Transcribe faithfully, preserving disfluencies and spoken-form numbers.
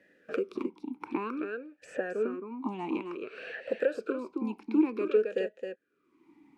Taki, taki krem, krem serum, serum olejek. olejek. Po prostu, po prostu niektóre gadżety